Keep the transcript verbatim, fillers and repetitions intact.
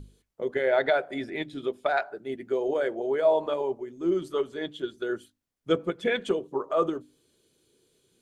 okay, I got these inches of fat that need to go away. Well, we all know if we lose those inches, there's the potential for other